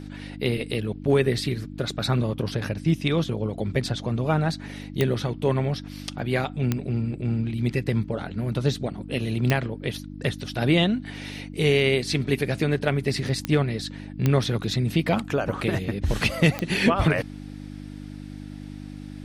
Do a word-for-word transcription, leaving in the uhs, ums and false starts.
eh, eh, lo puedes ir traspasando a otros ejercicios, luego lo compensas cuando ganas, y en los autónomos había un, un, un límite temporal, ¿no? Entonces, bueno, el eliminarlo, es, esto está bien. Eh, simplificación de trámites y gestiones, no sé lo que significa. Claro. Porque... porque, wow, porque